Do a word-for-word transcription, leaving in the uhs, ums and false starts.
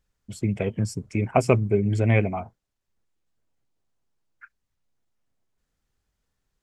خمسين تلاتين ستين حسب الميزانية اللي معاك.